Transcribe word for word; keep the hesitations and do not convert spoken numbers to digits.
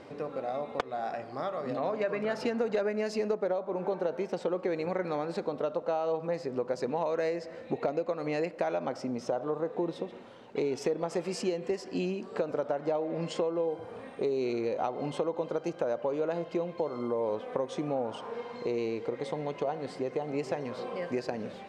¿Operado por la ESMAD? ¿O no, ya venía, siendo, ya venía siendo operado por un contratista, solo que venimos renovando ese contrato cada dos meses. Lo que hacemos ahora es, buscando economía de escala, maximizar los recursos, eh, ser más eficientes y contratar ya un solo, eh, un solo contratista de apoyo a la gestión por los próximos, eh, creo que son ocho años, siete años, diez años, diez años.